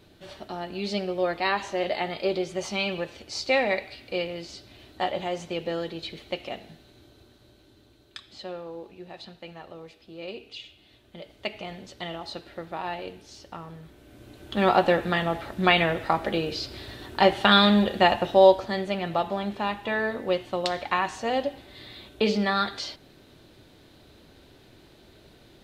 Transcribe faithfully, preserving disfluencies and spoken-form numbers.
uh, using the lauric acid, and it is the same with stearic, is that it has the ability to thicken. So you have something that lowers pH, and it thickens, and it also provides um, you know, other minor, minor properties. I've found that the whole cleansing and bubbling factor with the lauric acid is not